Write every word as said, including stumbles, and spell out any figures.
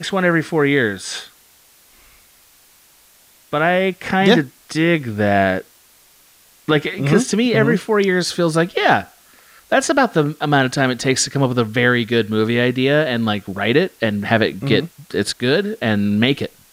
Next one every four years. But I kind of yeah. dig that. Like, because mm-hmm. to me, every mm-hmm. four years feels like, yeah, that's about the amount of time it takes to come up with a very good movie idea and, like, write it and have it get, mm-hmm. it's good and make it.